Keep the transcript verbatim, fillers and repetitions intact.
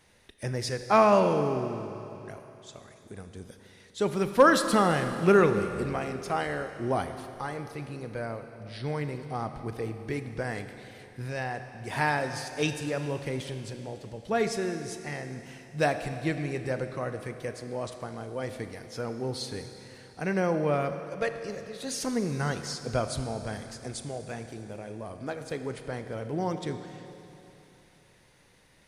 And they said, oh, no, sorry, we don't do that. So for the first time, literally, in my entire life, I am thinking about joining up with a big bank that has A T M locations in multiple places and that can give me a debit card if it gets lost by my wife again. So we'll see. I don't know, uh, but you know, there's just something nice about small banks and small banking that I love. I'm not going to say which bank that I belong to.